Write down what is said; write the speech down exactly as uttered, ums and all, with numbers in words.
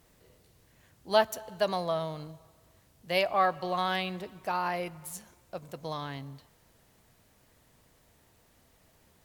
Let them alone. They are blind guides of the blind.